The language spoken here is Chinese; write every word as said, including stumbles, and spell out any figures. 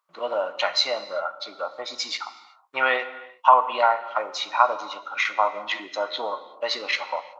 多的展现的这个分析技巧，因为 Power B I 还有其他的这些可视化工具在做分析的时候，